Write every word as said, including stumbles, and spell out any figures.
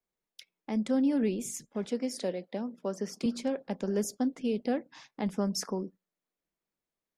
Antonio Reis, Portuguese director, was his teacher at the Lisbon Theatre and Film School.